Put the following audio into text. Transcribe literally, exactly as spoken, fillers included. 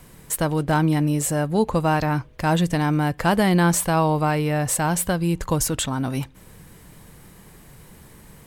Stavo Damjan iz Vukovara, kažite nam kada je nastao ovaj sastav i tko su članovi?